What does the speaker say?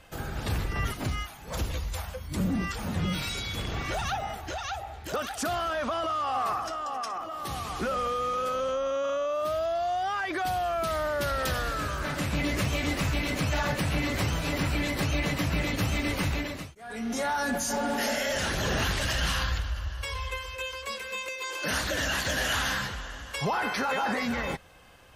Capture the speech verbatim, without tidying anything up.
The Chai Vala! Indians! What लगा देंगे?